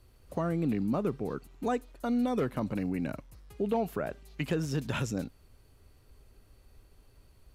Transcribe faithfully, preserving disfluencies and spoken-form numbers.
Acquiring a new motherboard, like another company we know. Well, don't fret, because it doesn't.